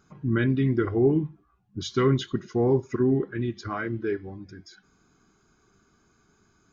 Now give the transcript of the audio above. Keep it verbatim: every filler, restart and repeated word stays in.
Mending the hole, the stones could fall through any time they wanted.